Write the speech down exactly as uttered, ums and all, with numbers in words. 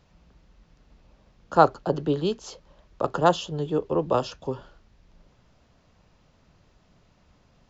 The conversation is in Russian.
как отбелить покрашенную рубашку.